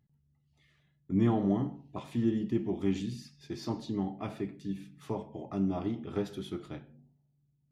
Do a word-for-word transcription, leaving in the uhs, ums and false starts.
Néanmoins, par fidélité pour Régis, ses sentiments affectifs forts pour Anne-Marie restent secrets.